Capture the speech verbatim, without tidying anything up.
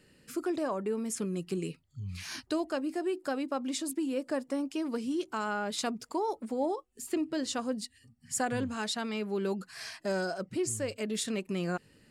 Difficult है audio में सुनने के लिए। तो कभी कभी कवि पब्लिशर्स भी ये करते हैं कि वही आ, शब्द को वो सिंपल सहज सरल भाषा में वो लोग आ, फिर से एडिशन एक नया